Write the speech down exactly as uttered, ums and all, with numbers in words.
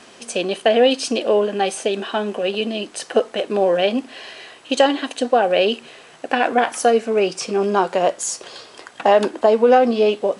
If they're eating it all and they seem hungry, you need to put a bit more in. You don't have to worry about rats overeating on nuggets. Um, they will only eat what